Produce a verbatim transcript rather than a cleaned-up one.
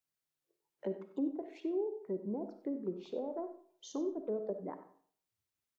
It ynterview wurdt net publisearre sûnder dat er da.